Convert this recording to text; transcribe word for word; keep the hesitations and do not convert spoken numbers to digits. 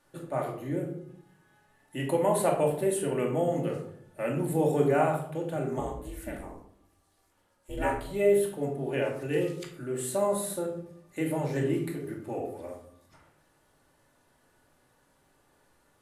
par Dieu, il commence à porter sur le monde un nouveau regard totalement différent. Il acquiert ce qu'on pourrait appeler le sens évangélique du pauvre.